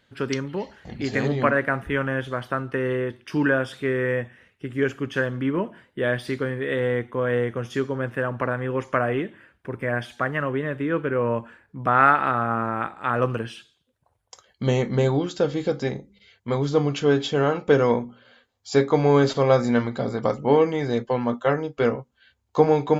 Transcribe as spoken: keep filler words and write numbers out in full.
mucho tiempo y tengo un par de canciones bastante chulas que, que quiero escuchar en vivo y a ver si eh, consigo convencer a un par de amigos para ir, porque a España no viene, tío, pero va a, a Londres. Me, me gusta, fíjate, me gusta mucho Ed Sheeran, pero sé cómo son las dinámicas de Bad Bunny, de Paul McCartney, pero ¿cómo, cómo